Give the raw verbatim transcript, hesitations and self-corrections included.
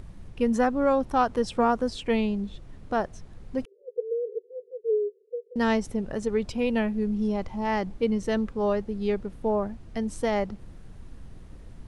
Genzaburo thought this rather strange, but looking at the man, recognized him as a retainer whom he had had in his employ the year before, and said,